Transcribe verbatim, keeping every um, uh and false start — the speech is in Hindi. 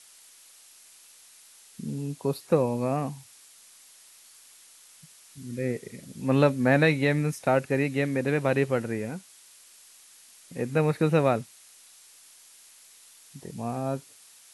हम्म, कुछ तो होगा। अरे मतलब मैंने गेम स्टार्ट करी, गेम मेरे पे भारी पड़ रही है। इतना मुश्किल सवाल। दिमाग।